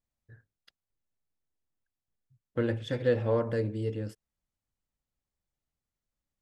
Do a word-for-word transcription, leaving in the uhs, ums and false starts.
بقول لك شكل الحوار ده كبير يا اسطى.